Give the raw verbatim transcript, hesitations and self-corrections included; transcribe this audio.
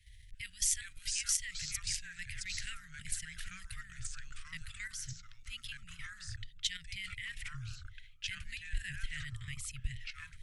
It was several few seconds before I could recover myself in the curve, and Carson, thinking me hurt, jumped in after me, and we both had an icy bath.